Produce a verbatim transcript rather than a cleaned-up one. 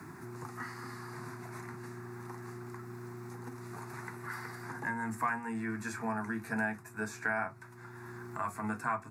And then finally you just want to reconnect the strap uh, from the top of